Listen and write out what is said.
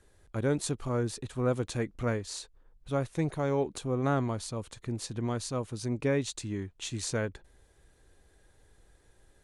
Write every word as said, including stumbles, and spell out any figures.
I don't suppose it will ever take place, but I think I ought to allow myself to consider myself as engaged to you, she said.